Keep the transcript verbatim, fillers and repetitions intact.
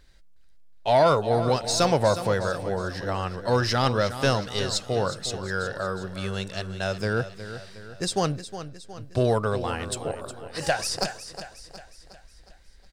our or one, some of our favorite horror genre or genre of film is horror. So we are, are reviewing another. This one, this one, this one borderlines horror. It does. It does. It does.